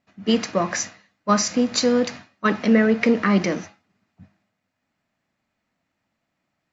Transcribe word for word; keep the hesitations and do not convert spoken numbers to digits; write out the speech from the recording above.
Beatbox was featured on American Idol.